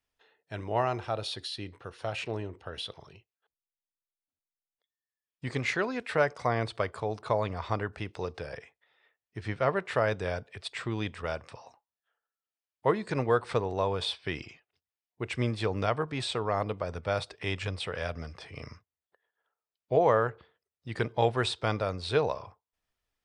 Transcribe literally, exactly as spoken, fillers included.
and more on how to succeed professionally and personally. You can surely attract clients by cold calling one hundred people a day. If you've ever tried that, it's truly dreadful. Or you can work for the lowest fee, which means you'll never be surrounded by the best agents or admin team. Or you can overspend on Zillow,